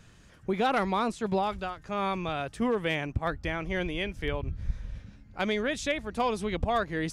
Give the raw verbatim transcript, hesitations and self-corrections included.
We got our monster blog dot com uh, tour van parked down here in the infield. I mean, Rich Schaefer told us we could park here. He